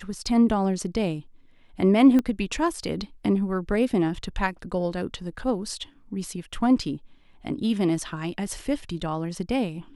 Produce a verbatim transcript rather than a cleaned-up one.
was ten dollars a day, and men who could be trusted and who were brave enough to pack the gold out to the coast received twenty, and even as high as fifty dollars a day.